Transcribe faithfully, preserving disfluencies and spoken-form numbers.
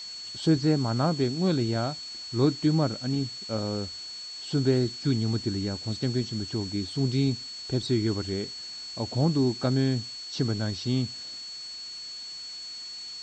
Suze Manabe Ngulia, Lord Tumor, Ani Sube Junimutilia, Constant Chimichogi, Sundi, Pepsi Yovare, a Kondo Kamu Chimbanashi.